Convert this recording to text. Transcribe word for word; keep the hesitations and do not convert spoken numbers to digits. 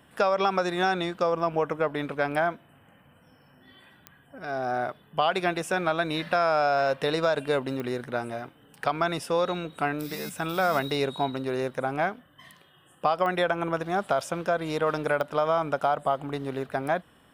கவர்லாம் பார்த்திங்கன்னா new cover தான் போட்டிருக்கு அப்படின்ட்டு இருக்காங்க. பாடி கண்டிஷன் நல்லா நீட்டாக தெளிவாக இருக்குது அப்படின்னு சொல்லியிருக்கிறாங்க. கம்பெனி ஷோரூம் கண்டிஷனில் வண்டி இருக்கும் அப்படின்னு சொல்லியிருக்கிறாங்க. பார்க்க வேண்டிய இடங்கள்னு பார்த்திங்கன்னா தர்சன் கார் ஈரோடுங்கிற இடத்துல தான் அந்த கார் பார்க்க முடியும்னு சொல்லியிருக்காங்க.